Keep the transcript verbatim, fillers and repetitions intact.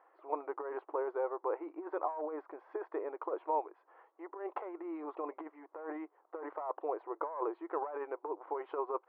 He's one of the greatest players ever, but he isn't always consistent in the clutch moments. You bring K D, who's going to give you thirty, thirty-five points regardless. You can write it in the book before he shows up